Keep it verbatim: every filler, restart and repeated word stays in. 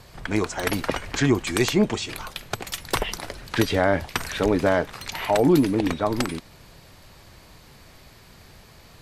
没有财力，只有决心不行啊。之前省委在讨论你们引张入林。